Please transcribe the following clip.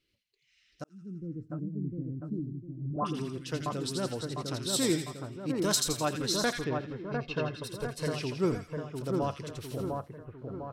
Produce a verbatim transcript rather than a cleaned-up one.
Will return to those levels anytime soon. It does provide perspective in terms of the potential room for the market to perform.